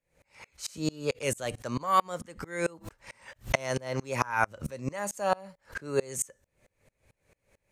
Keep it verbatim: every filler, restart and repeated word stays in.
She is like the mom of the group. And then we have Vanessa, who is